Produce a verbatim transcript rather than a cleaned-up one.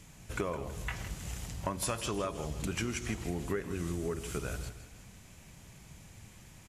go on such a level, the Jewish people were greatly rewarded for that.